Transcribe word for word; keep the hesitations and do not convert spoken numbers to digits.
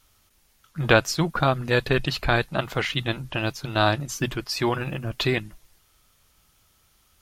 Dazu kamen Lehrtätigkeiten an verschiedenen internationalen Institutionen in Athen.